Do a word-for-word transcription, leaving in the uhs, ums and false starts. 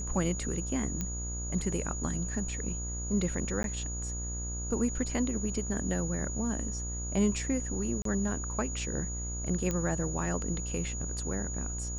pointed to it again, and to the outlying country, in different directions. But we pretended we did not know where it was, and in truth we were not quite sure, and gave a rather wild indication of its whereabouts.